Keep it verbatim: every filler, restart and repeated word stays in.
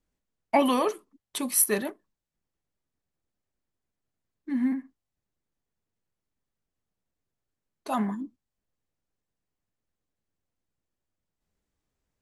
Olur. Çok isterim. Hı hı. Tamam.